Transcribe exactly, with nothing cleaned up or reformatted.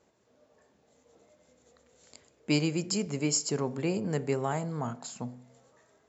переведи двести рублей на билайн максу